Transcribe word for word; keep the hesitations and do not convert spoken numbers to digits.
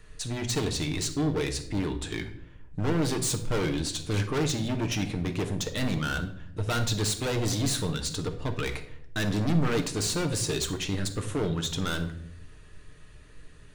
of utility is always appealed to, nor is it supposed that a greater eulogy can be given to any man than to display his usefulness to the public, and enumerate the services which he has performed to man.